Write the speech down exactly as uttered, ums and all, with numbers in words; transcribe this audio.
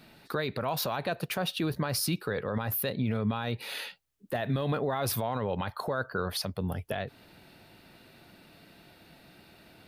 great. But also I got to trust you with my secret or my thing, you know, my, that moment where I was vulnerable, my quirk or something like that.